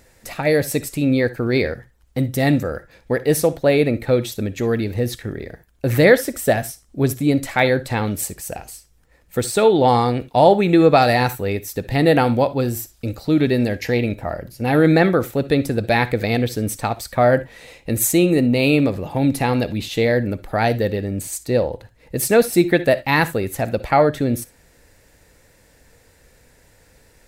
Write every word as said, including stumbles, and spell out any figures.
entire sixteen-year career in Denver, where Issel played and coached the majority of his career. Their success was the entire town's success. For so long, all we knew about athletes depended on what was included in their trading cards. And I remember flipping to the back of Anderson's Topps card and seeing the name of the hometown that we shared and the pride that it instilled. It's no secret that athletes have the power to instill